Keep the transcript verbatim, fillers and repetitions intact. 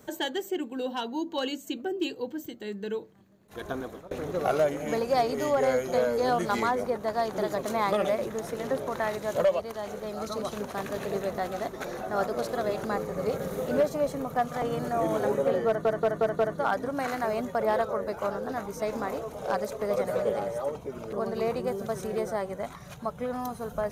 ಸದಸ್ಯರುಗಳು ಹಾಗೂ ಪೊಲೀಸ್ ಸಿಬ್ಬಂದಿ ಉಪಸ್ಥಿತರಿದ್ದರು. ಬೆಳಿಗ್ಗೆ ಐದೂವರೆ ಟೈಮ್ಗೆ ಅವ್ರು ನಮಾಜ್ಗೆ ಎದ್ದಾಗ ಈ ಥರ ಘಟನೆ ಆಗಿದೆ. ಇದು ಸಿಲಿಂಡರ್ ಸ್ಫೋಟ ಆಗಿದೆ ಅಥವಾ ಬೇರೆದಾಗಿದೆ ಇನ್ವೆಸ್ಟಿಗೇಷನ್ ಮುಖಾಂತರ ತಿಳಿಬೇಕಾಗಿದೆ. ನಾವು ಅದಕ್ಕೋಸ್ಕರ ವೆಯ್ಟ್ ಮಾಡ್ತಿದ್ವಿ. ಇನ್ವೆಸ್ಟಿಗೇಷನ್ ಮುಖಾಂತರ ಏನು ನಮ್ಗೆ ತಿಳಿ ಬರ ಬರ ಬರ ಬರ ಬರುತ್ತೋ ಅದ್ರ ಮೇಲೆ ನಾವು ಏನು ಪರಿಹಾರ ಕೊಡಬೇಕು ಅನ್ನೋದನ್ನ ನಾವು ಡಿಸೈಡ್ ಮಾಡಿ ಆದಷ್ಟು ಬೇಗ ಜನಗಳಿಗೆ ತಿಳಿಸ್ತೀವಿ. ಒಂದು ಲೇಡಿಗೆ ತುಂಬ ಸೀರಿಯಸ್ ಆಗಿದೆ, ಮಕ್ಕಳು ಸ್ವಲ್ಪ